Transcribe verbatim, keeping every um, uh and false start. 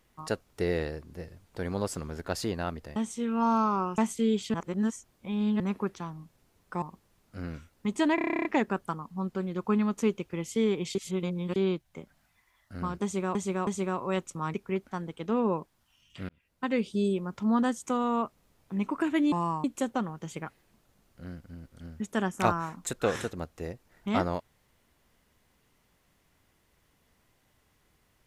ちゃって、で取り戻すの難しいなみたいな。私は昔一緒に犬の猫ちゃんがうん。めっちゃ仲良かったの。本当にどこにもついてくるし、一緒にいるしって。まあうん。私が、私が、私がおやつもありくれてたんだけど、うん。ある日、まあ、友達と猫カフェに行っちゃったの、私が。うん。うん。うん。そしたらあ、さ、ちょっとちょっと待って。あえの